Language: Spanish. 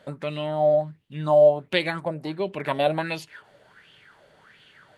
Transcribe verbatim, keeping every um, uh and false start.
que no, no pegan contigo, porque a mí al menos